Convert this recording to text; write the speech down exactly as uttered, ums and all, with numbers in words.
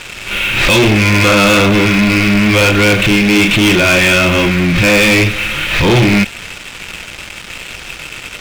Om Hum Vadrakini Kilaya Hum Te Om